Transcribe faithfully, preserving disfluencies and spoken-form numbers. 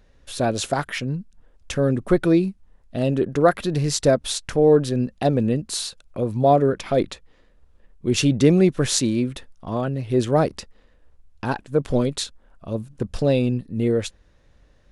Satisfaction turned quickly and directed his steps towards an eminence of moderate height, which he dimly perceived on his right, at the point of the plain nearest.